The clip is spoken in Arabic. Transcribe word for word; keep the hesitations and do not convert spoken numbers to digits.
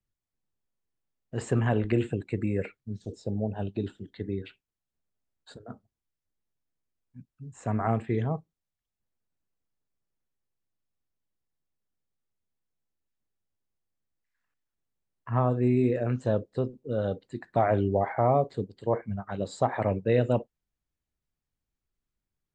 اسمها القلف الكبير، انتم تسمونها القلف الكبير. سمع- سمعان فيها؟ هذه أنت بتط- بتقطع الواحات وبتروح من على الصحراء البيضاء.